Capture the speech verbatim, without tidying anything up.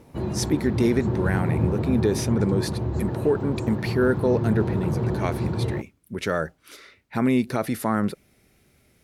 Speaker David Browning looking into some of the most important empirical underpinnings of the coffee industry, which are how many coffee farms